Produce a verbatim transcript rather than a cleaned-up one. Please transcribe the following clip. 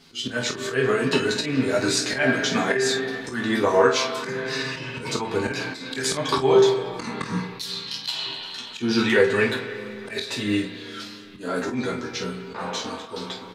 It's natural flavor, interesting. Yeah, this can looks nice, really large. Let's open it. It's not cold. Usually I drink iced tea, yeah, at room temperature. It's not cold.